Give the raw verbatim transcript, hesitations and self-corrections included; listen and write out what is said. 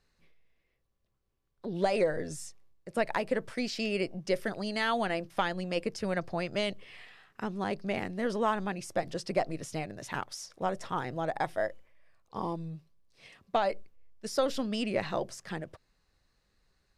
layers. It's like I could appreciate it differently now when I finally make it to an appointment. I'm like, man, there's a lot of money spent just to get me to stand in this house. A lot of time, a lot of effort. Um, but the social media helps kind of